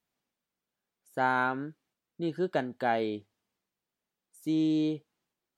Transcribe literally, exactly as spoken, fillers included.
สาม นี่คือกรรไกร สี่